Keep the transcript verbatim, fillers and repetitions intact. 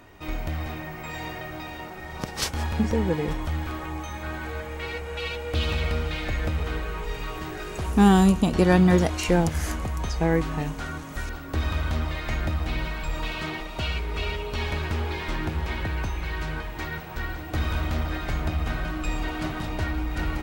He's over there. Oh, you can't get under that shelf. Sorry, pal.